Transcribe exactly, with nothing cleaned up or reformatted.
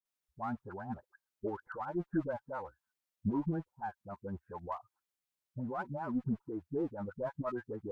Fine Ceramics, or tried and true bestsellers, Movement Has Something to Love. And right now you can save big on the best Mother's Day gift.